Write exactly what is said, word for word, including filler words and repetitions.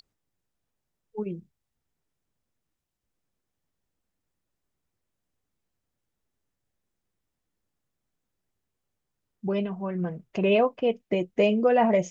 Uy, bueno, Holman, creo que te tengo la receta.